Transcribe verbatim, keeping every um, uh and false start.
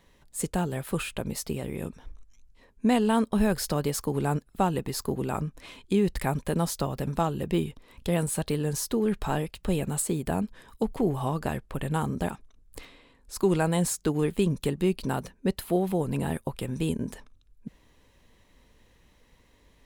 sitt allra första mysterium. Mellan- och högstadieskolan Vallebyskolan i utkanten av staden Valleby gränsar till en stor park på ena sidan och kohagar på den andra. Skolan är en stor vinkelbyggnad med två våningar och en vind.